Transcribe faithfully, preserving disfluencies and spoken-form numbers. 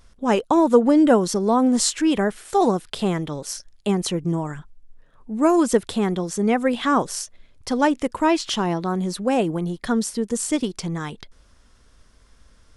"Why, all the windows along the street are full of candles," answered Nora. "Rows of candles in every house, to light the Christ child on his way when he comes through the city tonight."